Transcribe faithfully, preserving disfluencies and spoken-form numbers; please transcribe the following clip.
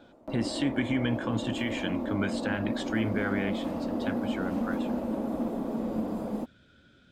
His superhuman constitution can withstand extreme variations in temperature and pressure.